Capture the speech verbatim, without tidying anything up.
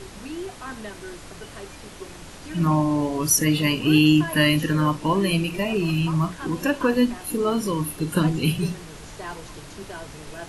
Nossa, gente, eita, entra numa polêmica aí, hein? Uma outra coisa filosófica também.